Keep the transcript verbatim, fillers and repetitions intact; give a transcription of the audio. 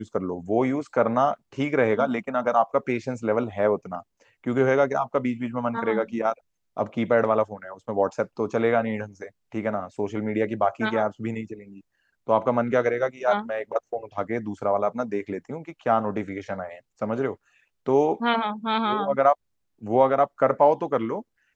Use कर लो, वो use करना ठीक रहेगा, लेकिन अगर आपका पेशेंस लेवल है उतना, क्योंकि होएगा कि आपका बीच बीच में मन करेगा हाँ कि यार अब कीपैड वाला फोन है, उसमें व्हाट्सएप तो चलेगा नहीं ढंग से, ठीक है ना, सोशल मीडिया की बाकी हाँ के हाँ एप्स भी नहीं चलेंगी। तो आपका मन क्या करेगा कि यार हाँ मैं एक बार फोन उठा के दूसरा वाला अपना देख लेती हूँ कि क्या नोटिफिकेशन आए हैं, समझ रहे हो। तो हाँ हाँ हाँ हाँ वो हाँ। अगर आप वो अगर आप कर पाओ तो कर लो,